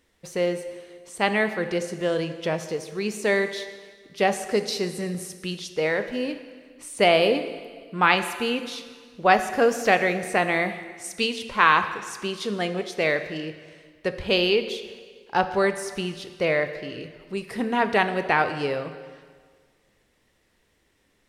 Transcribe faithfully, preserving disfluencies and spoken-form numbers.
Center for Disability Justice Research, Jessica Chisen's Speech Therapy, S A Y, My Speech, West Coast Stuttering Center, Speech Path, Speech and Language Therapy, The Page, Upward Speech Therapy. We couldn't have done it without you.